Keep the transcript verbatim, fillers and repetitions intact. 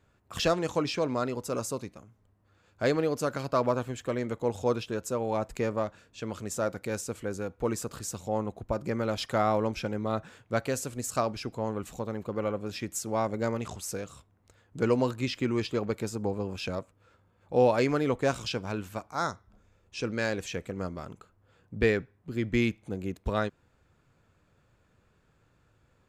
עכשיו אני יכול לשאול מה אני רוצה לעשות איתם. האם אני רוצה לקחת ארבעת אלפים שקלים וכל חודש לייצר הוראת קבע שמכניסה את הכסף לאיזה פוליסת חיסכון או קופת גמל להשקעה או לא משנה מה, והכסף נסחר בשוק ההון ולפחות אני מקבל עליו איזושהי תשואה וגם אני חוסך, ולא מרגיש כאילו יש לי הרבה כסף בעובר ושב. או האם אני לוקח עכשיו הלוואה של מאה אלף שקל מהבנק, בריבית נגיד פריים,